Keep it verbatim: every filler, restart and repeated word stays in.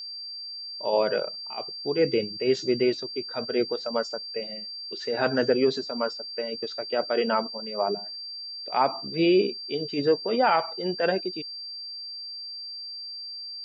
और आप पूरे दिन देश विदेशों की खबरें को समझ सकते हैं, उसे हर नजरियों से समझ सकते हैं कि उसका क्या परिणाम होने वाला है। तो आप भी इन चीजों को, या आप इन तरह की चीजों